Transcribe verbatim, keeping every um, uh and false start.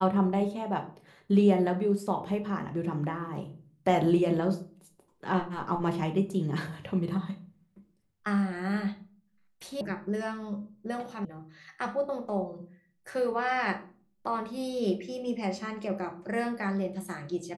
เราทำได้แค่แบบเรียนแล้วบิวสอบให้ผ่านอะบิวทำได้แต่เรียนแล้วอ่าเอามาใช้ได้จริงอะทำไม่ได้อ่าพี่กับเรื่องเรื่องความเนาะอ่ะพูดตรงๆคือว่าตอนที่พี่มีแพชชั่นเกี่ยวกับเรื่องการเรียนภาษาอังกฤษใช่